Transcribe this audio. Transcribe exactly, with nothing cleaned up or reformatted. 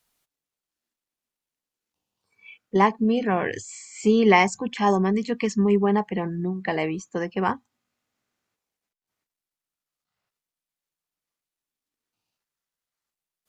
Black Mirror, sí, la he escuchado. Me han dicho que es muy buena, pero nunca la he visto. ¿De qué va?